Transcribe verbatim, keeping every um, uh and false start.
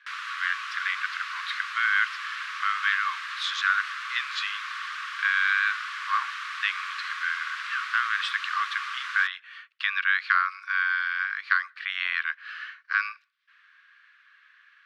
We willen niet alleen dat er wat gebeurt, maar we willen ook dat ze zelf inzien uh, waarom dingen moeten gebeuren. Ja. En we willen een stukje autonomie bij kinderen gaan, uh, gaan creëren. En